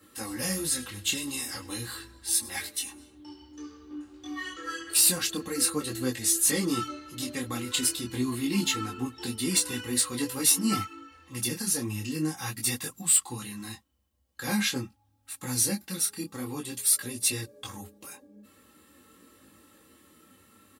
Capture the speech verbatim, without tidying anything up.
Вставляю заключение об их смерти. Все, что происходит в этой сцене, гиперболически преувеличено, будто действие происходит во сне. Где-то замедленно, а где-то ускоренно. Кашин в прозекторской проводит вскрытие трупа.